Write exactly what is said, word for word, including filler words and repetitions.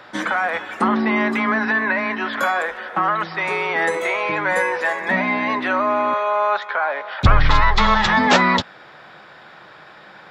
Cry. I'm seeing demons and angels cry. I'm seeing demons and angels cry. I'm seeing demons and angels.